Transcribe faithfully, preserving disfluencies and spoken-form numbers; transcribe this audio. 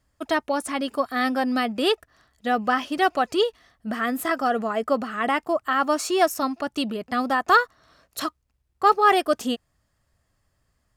एउटा पछाडिको आँगनमा डेक र बाहिरपट्टि भान्साघर भएको भाडाको आवासीय सम्पत्ति भेट्टाउँदा त छक्क परेको थिएँ।